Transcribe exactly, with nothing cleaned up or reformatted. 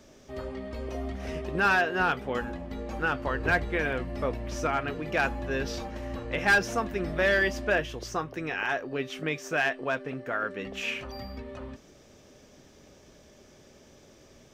Not, not important. Not important. Not gonna focus on it. We got this. It has something very special. Something uh, which makes that weapon garbage.